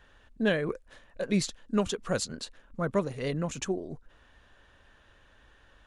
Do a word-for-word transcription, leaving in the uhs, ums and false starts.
No, at least not at present. My brother here, not at all.